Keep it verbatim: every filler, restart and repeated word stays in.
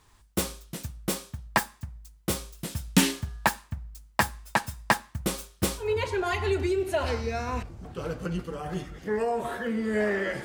Mineš mojega ljubimca. Ja, tole pa ni pravi. Sploh ne.